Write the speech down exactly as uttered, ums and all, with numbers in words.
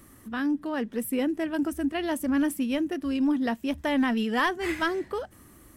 banco, al presidente del Banco Central. La semana siguiente tuvimos la fiesta de Navidad del banco